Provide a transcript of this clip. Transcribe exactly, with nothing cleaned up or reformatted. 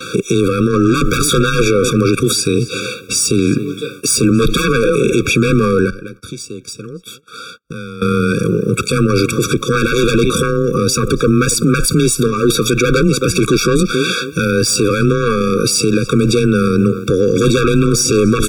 est vraiment le personnage. Enfin, moi je trouve c'est c'est c'est le moteur et, et puis même la, l'actrice est excellente. Euh, en tout cas, moi je trouve que quand elle arrive à l'écran, euh, c'est un peu comme Matt, Matt Smith dans House of the Dragon, il se passe quelque chose. Euh, c'est vraiment euh, c'est la comédienne. Euh, donc pour redire le nom, c'est Morph